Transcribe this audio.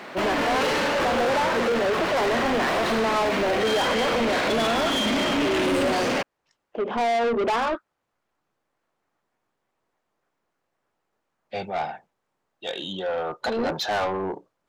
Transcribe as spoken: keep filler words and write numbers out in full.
Mặt đó, trong cái đó thì tôi nghĩ tức là nó không ngại anh đâu, mà bây giờ anh nó không ngại nó thì, thì thôi vậy đó. Em à, vậy giờ cách ừ. làm sao